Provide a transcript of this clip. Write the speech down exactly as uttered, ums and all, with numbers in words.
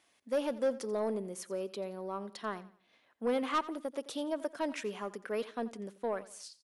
They had lived alone in this way during a long time, when it happened that the king of the country held a great hunt in the forest.